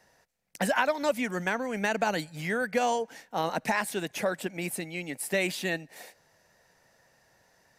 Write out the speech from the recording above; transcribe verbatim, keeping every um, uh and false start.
I don't know if you remember, we met about a year ago. Uh, I pastor the church that meets in Union Station.